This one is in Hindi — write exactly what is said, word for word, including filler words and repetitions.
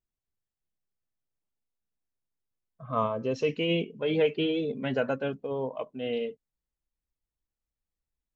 हाँ, जैसे कि वही है कि मैं ज्यादातर तो अपने